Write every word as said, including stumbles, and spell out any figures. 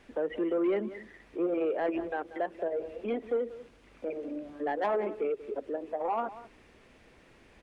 para decirlo bien. Eh, hay una plaza de mieses en la nave, que es la planta A,